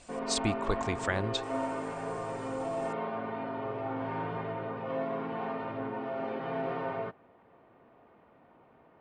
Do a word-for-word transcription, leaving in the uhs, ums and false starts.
Speak quickly, friend.